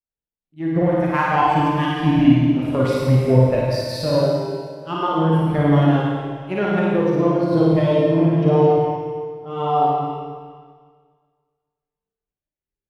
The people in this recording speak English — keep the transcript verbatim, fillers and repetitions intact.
you're going to have options at Q B the first three, four picks. So I'm not worried for Carolina. Interim head coach Rhodes is okay, doing the job. Um,